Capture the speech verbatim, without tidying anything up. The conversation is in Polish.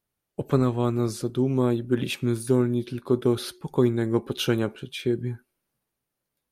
"Opanowała nas zaduma i byliśmy zdolni tylko do spokojnego patrzenia przed siebie."